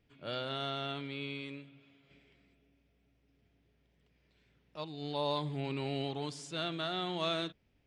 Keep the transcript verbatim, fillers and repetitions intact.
آمين. الله نور السماوات